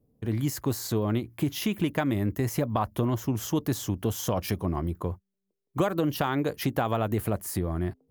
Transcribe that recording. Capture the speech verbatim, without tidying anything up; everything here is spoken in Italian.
gli scossoni che ciclicamente si abbattono sul suo tessuto socio-economico. Gordon Chang citava la deflazione,